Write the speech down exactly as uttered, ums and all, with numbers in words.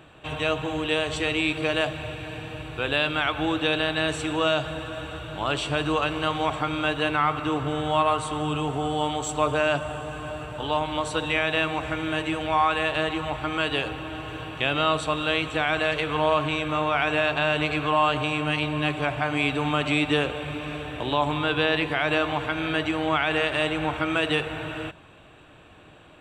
وحده لا شريك له فلا معبود لنا سواه، وأشهد أن محمدًا عبده ورسوله ومصطفاه. اللهم صل على محمد وعلى آل محمد كما صليت على إبراهيم وعلى آل إبراهيم إنك حميد مجيد. اللهم بارك على محمد وعلى آل محمد